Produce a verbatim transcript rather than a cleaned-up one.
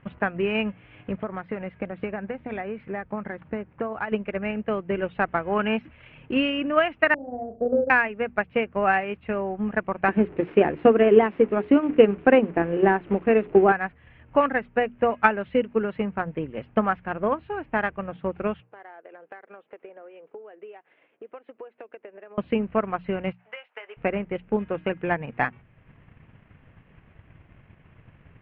También informaciones que nos llegan desde la isla con respecto al incremento de los apagones, y nuestra colega Ivette Pacheco ha hecho un reportaje especial sobre la situación que enfrentan las mujeres cubanas con respecto a los círculos infantiles. Tomás Cardoso estará con nosotros para adelantarnos qué tiene hoy en Cuba el día, y por supuesto que tendremos informaciones desde diferentes puntos del planeta.